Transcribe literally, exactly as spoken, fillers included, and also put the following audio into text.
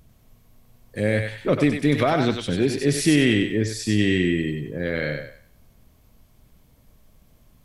É, não, tem, tem várias opções. Esse, esse, esse é,